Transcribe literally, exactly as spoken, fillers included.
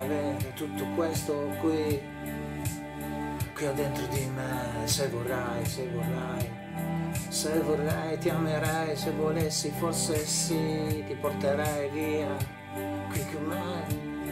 Avere tutto questo qui, qui dentro di me, se vorrai, se vorrai, se vorrai ti amerei, se volessi forse sì, ti porterei via qui con me.